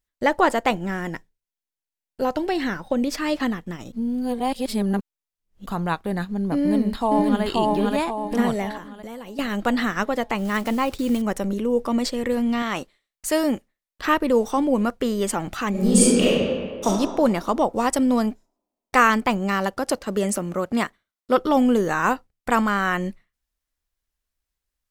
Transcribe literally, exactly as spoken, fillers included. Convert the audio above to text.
และกว่าจะแต่งงานอะเราต้องไปหาคนที่ใช่ขนาดไหนเงินแรกแค่เชมนะความรักด้วยนะมันแบบเงินทองอะไรอีกเยอะแยะนั่นแหละค่ะหลายๆอย่างปัญหากว่าจะแต่งงานกันได้ทีนึงกว่าจะมีลูกก็ไม่ใช่เรื่องง่ายซึ่งถ้าไปดูข้อมูลเมื่อปีสองพันยี่สิบเอ็ดของญี่ปุ่นเนี่ยเขาบอกว่าจำนวนการแต่งงานแล้วก็จดทะเบียนสมรสเนี่ยลดลงเหลือประมาณ